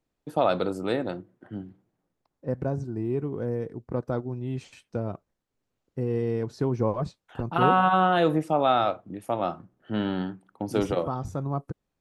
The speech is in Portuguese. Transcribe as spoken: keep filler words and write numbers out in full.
E falar, é brasileira? Hum. É brasileiro, é o protagonista é o Seu Jorge, cantor, Ah, eu ouvi falar, ouvi falar. Hum, com o e seu se Jorge. passa numa